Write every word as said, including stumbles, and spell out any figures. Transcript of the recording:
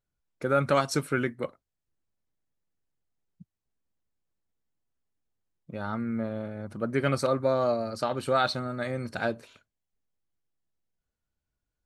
كده انت واحد صفر ليك بقى. يا عم آه، طب اديك انا سؤال بقى صعب شوية عشان انا ايه نتعادل.